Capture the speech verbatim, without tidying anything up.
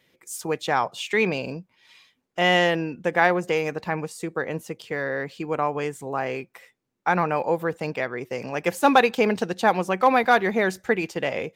switch out streaming. And the guy I was dating at the time was super insecure. He would always like, I don't know, overthink everything. Like if somebody came into the chat and was like, oh my God, your hair is pretty today.